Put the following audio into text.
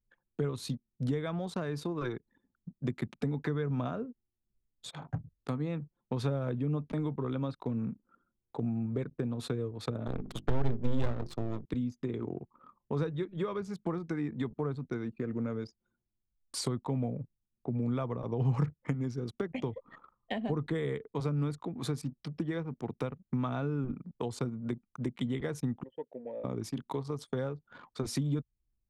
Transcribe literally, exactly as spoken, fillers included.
Pero si llegamos a eso de, de que te tengo que ver mal, o sea, está bien. O sea, yo no tengo problemas con, con verte, no sé, o sea, en tus peores días o triste o... O sea, yo, yo a veces por eso te di- yo por eso te dije alguna vez, soy como, como un labrador en ese aspecto. Ajá. Porque, o sea, no es como, o sea, si tú te llegas a portar mal, o sea, de, de que llegas incluso como a decir cosas feas, o sea, sí, yo